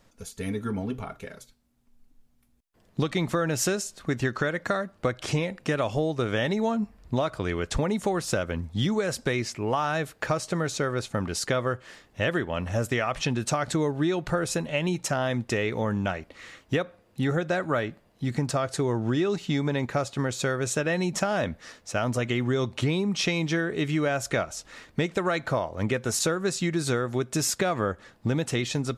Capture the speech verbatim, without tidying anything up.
the Standing Room Only podcast. Looking for an assist with your credit card, but can't get a hold of anyone? Luckily, with twenty-four seven U S-based live customer service from Discover, everyone has the option to talk to a real person anytime, day or night. Yep, you heard that right. You can talk to a real human in customer service at any time. Sounds like a real game changer if you ask us. Make the right call and get the service you deserve with Discover. Limitations apply.